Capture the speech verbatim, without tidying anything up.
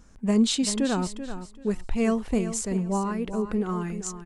Then she stood up, with pale face and wide open eyes,